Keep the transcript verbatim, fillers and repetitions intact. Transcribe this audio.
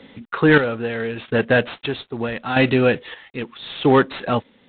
clear of there is that that's just the way I do it. It sorts alphabetical